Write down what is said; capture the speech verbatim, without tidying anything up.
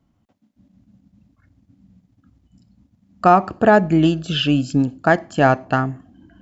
как продлить жизнь котята